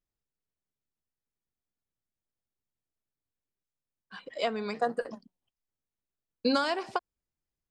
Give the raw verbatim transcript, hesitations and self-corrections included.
Ay, a mí me encanta. No eres fan.